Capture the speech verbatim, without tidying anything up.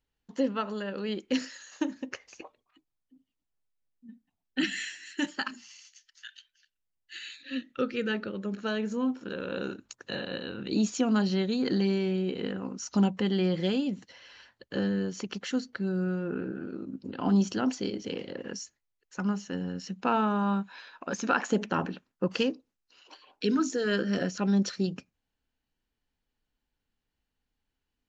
Te parle, oui. Ok, d'accord. Donc, par exemple, euh, euh, ici en Algérie, les, euh, ce qu'on appelle les raves, euh, c'est quelque chose que, en islam, c'est, c'est, ça, m'a- c'est c'est pas, c'est pas acceptable. Ok? Et moi, ça, ça m'intrigue.